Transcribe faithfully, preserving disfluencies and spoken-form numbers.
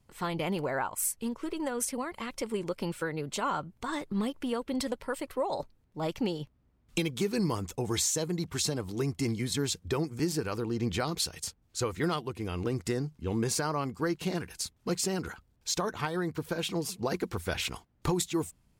find anywhere else, including those who aren't actively looking for a new job, but might be open to the perfect role, like me. In a given month, over seventy percent of LinkedIn users don't visit other leading job sites. So if you're not looking on LinkedIn, you'll miss out on great candidates, like Sandra. Start hiring professionals like a professional. Post your